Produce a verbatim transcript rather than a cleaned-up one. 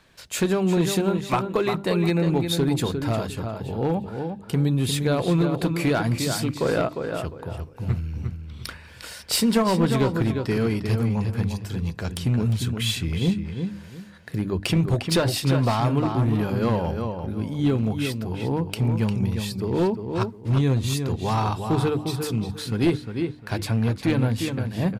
최정근 씨는 막걸리 땡기는 목소리 좋다 하셨고, 김민주 씨가 오늘부터 귀에 안 찢을 거야 하셨고, 음. 친정아버지가 그립대요. 이 대동강 편지 들으니까. 김은숙 씨, 그리고 김복자 씨는 마음을 울려요. 그리고 이영옥 씨도, 김경민 씨도, 박미연 씨도, 와, 호소력 짙은 목소리, 가창력 뛰어난 시간에